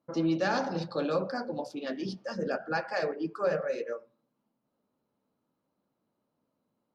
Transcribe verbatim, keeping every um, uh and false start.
deportividad les coloca como finalistas de la placa Eurico Herrero.